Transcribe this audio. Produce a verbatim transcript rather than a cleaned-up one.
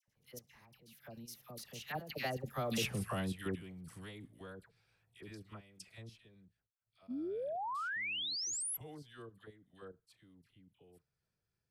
this package from these folks. So shout out to guys at Prohibition Farms. You're doing great work. It is my intention uh, to expose your great work to people